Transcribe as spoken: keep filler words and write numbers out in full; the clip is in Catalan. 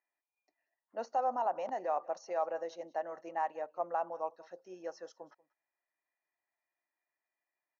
No estava malament allò per ser obra de gent tan ordinària com l'amo del cafetí i els seus companys.